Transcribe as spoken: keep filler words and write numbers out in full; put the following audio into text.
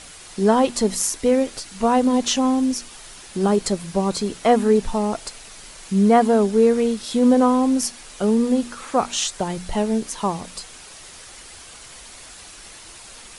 Light of spirit by my charms, light of body every part, never weary human arms only crush thy parent's heart.